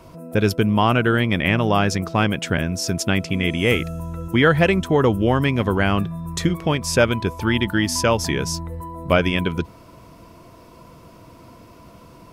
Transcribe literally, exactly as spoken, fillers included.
that has been monitoring and analyzing climate trends since nineteen eighty-eight, we are heading toward a warming of around two point seven to three degrees Celsius by the end of the